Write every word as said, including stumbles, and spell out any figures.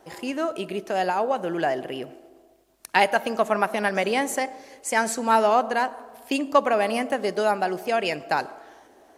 Ejido y Cristo de las Aguas de Olula del Río. A estas cinco formaciones almerienses se han sumado otras cinco provenientes de toda Andalucía Oriental,